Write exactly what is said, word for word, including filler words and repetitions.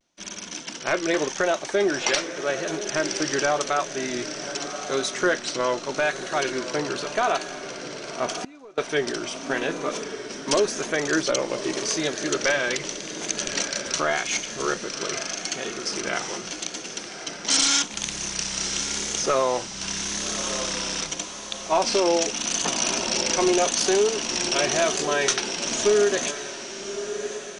I haven't been able to print out the fingers yet because I hadn't, hadn't figured out about the those tricks, so I'll go back and try to do the fingers. I've got a, a few of the fingers printed, but most of the fingers, I don't know if you can see them through the bag, crashed horrifically. Yeah, you can see that one. So, also coming up soon, I have my third